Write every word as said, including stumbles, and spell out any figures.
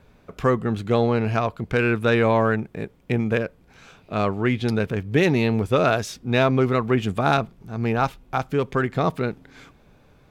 a program's going and how competitive they are in, in, in that uh, region that they've been in with us. Now moving on to Region five, I mean, I, I feel pretty confident